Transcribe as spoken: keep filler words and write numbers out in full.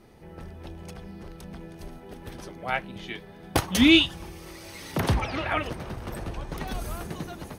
Some wacky shit. Yeet!